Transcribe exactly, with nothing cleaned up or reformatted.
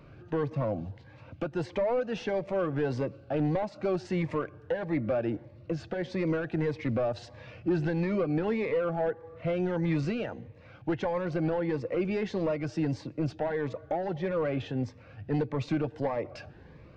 birth home. But the star of the show for a visit, a must-go-see for everybody, especially American history buffs, is the new Amelia Earhart Hangar Museum, which honors Amelia's aviation legacy and inspires all generations in the pursuit of flight.